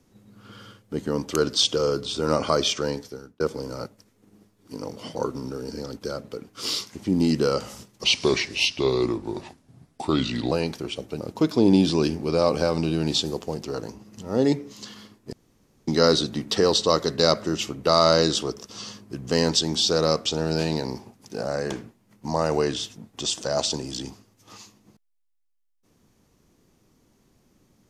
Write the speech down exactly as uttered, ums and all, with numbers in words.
Make your own threaded studs. They're not high strength. They're definitely not, you know, hardened or anything like that. But if you need a, a special stud of a crazy length or something, uh, quickly and easily without having to do any single point threading. Alrighty, guys that do tailstock adapters for dies with advancing setups and everything, and I, my way's just fast and easy.